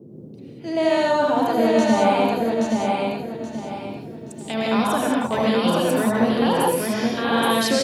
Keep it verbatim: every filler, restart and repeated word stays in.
Hello, how's everyone today? And we also have Courtney working with us. Um, she works